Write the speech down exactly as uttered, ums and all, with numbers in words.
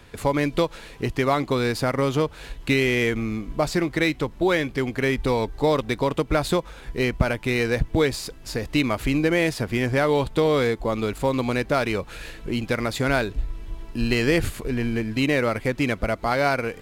Fomento, este banco de desarrollo que mm, va a ser un crédito puente, un crédito cor de corto plazo eh, para que después, se estima a fin de mes, a fines de agosto, eh, cuando el Fondo Monetario Internacional le dé el dinero a Argentina para pagar